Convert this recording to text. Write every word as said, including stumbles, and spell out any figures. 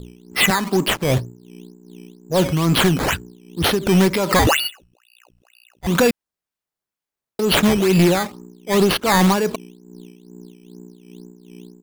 शाम पूछते हैं। What nonsense! उससे तुम्हें क्या काम? उनका उसने ले लिया और उसका हमारे